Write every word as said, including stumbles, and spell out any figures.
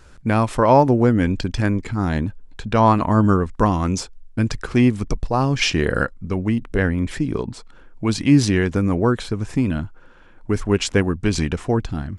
Now for all the women to tend kine, to don armor of bronze, and to cleave with the plowshare the wheat-bearing fields, was easier than the works of Athena, with which they were busied aforetime.